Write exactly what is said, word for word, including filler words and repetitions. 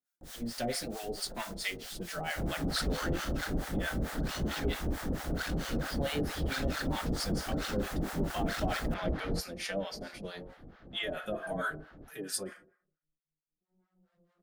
use dice and rolls as compensation to drive, like the story. Yeah. It plays human consciousness upward to the robotic body, kind of like Ghost in the Shell, essentially. Yeah, the art is like